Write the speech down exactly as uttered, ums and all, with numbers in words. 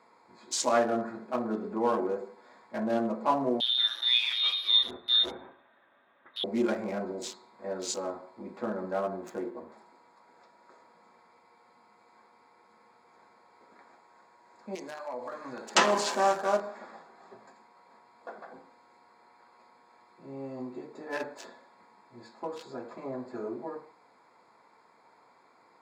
slide under, under the door with, and then the pommel will be the handles as uh, we turn them down and shape them. Okay, now I'll bring the tailstock up and get that as close as I can to the work